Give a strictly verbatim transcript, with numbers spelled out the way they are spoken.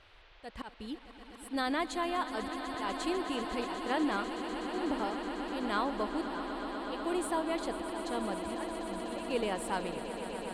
तथापि स्नानाच्या या अधिक प्राचीन तीर्थयात्रांना कुंभ हे नाव बहुधा एकोणिसाव्या शतकाच्या मध्यात दिले गेले असावे.